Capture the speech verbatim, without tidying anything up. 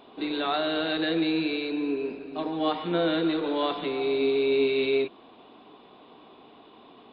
للعالمين الرحمن الرحيم